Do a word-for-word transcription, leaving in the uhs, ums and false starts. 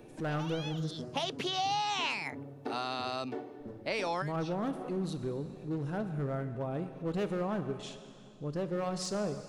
flounder in the sun. Hey, Pierre! Um, hey, Orange. My wife, Ilzabel, will have her own way, whatever I wish, whatever I say.